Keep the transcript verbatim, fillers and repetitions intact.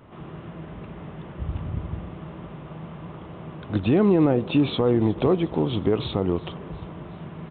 Где мне найти свою методику в Сберсалют?